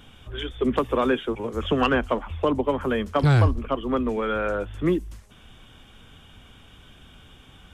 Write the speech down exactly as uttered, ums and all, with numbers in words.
جست نفسر علاش شنو معناها قمح الصلب وقمح العين. قمح الصلب نخرجوا منه السميد